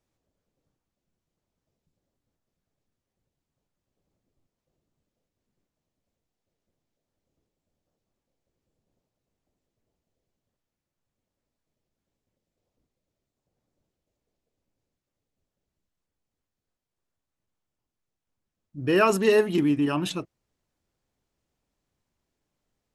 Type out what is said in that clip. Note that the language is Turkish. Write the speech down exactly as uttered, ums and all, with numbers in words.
Beyaz bir ev gibiydi, yanlış hatırlamıyorum.